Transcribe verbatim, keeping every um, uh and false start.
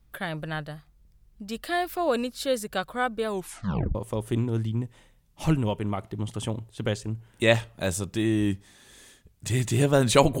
Kran Benada. De kan få woni Jessica Krabia for, for at finde noget lignende. Hold nu op en magtdemonstration, Sebastian. Ja, altså det, det, det har været en sjov